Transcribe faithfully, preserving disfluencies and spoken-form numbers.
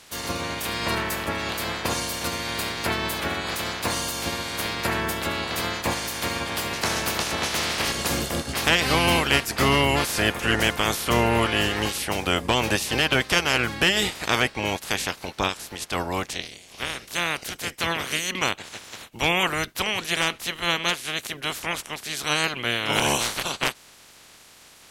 Hey ho, let's go, c'est Plume et Pinceau, l'émission de bande dessinée de Canal B, avec mon très cher comparse, mister Roger. Ah, bien, tout est en rime. Bon, le ton, on dirait un petit peu un match de l'équipe de France contre Israël, mais... Euh... Oh.